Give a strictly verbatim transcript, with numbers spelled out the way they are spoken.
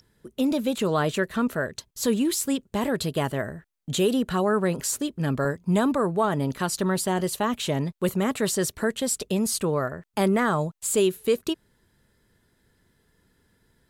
Individualize your comfort so you sleep better together. J D Power ranks Sleep Number number one in customer satisfaction with mattresses purchased in-store. And now, save fifty percent.